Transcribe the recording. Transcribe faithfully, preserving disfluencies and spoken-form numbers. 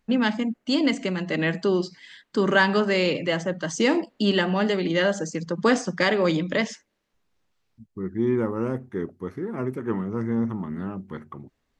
imagen, tienes que mantener tus, tus rangos de, de aceptación y la moldeabilidad hasta cierto puesto, cargo y empresa. Pues sí, la verdad que, pues sí, ahorita que me estás haciendo de esa manera, pues como